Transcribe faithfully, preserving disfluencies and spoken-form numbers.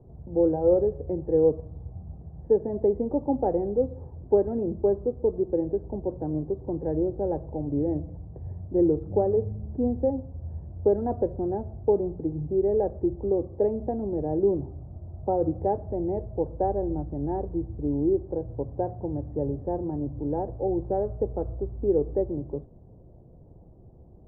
voladores, entre otros. sesenta y cinco comparendos fueron impuestos por diferentes comportamientos contrarios a la convivencia, de los cuales quince fueron a personas por infringir el artículo treinta numeral uno, fabricar, tener, portar, almacenar, distribuir, transportar, comercializar, manipular o usar artefactos pirotécnicos